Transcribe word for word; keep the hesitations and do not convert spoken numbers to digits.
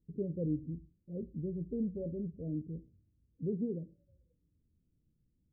क्यों करी थी, राइट। ये सबसे इम्पोर्टेंट पॉइंट है। देखिएगा